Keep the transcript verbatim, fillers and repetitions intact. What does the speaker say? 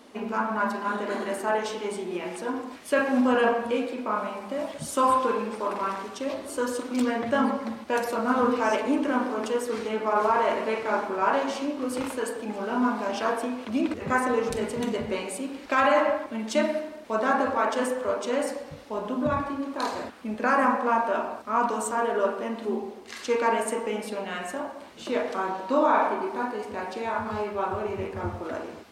Din Planul Național de Redresare și Reziliență, să cumpărăm echipamente, softuri informatice, să suplimentăm personalul care intră în procesul de evaluare-recalculare și inclusiv să stimulăm angajații din casele județene de pensii, care încep, odată cu acest proces, o dublă activitate. Intrarea în plată a dosarelor pentru cei care se pensionează și a doua activitate este aceea a evaluării recalculării.